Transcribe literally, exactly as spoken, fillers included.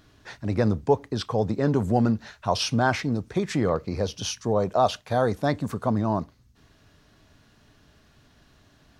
And again, the book is called The End of Woman, How Smashing the Patriarchy Has Destroyed Us. Carrie, thank you for coming on.